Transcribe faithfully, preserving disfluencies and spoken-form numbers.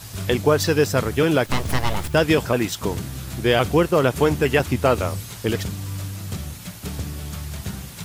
el cual se desarrolló en la cancha del Estadio Jalisco. De acuerdo a la fuente ya citada, el ex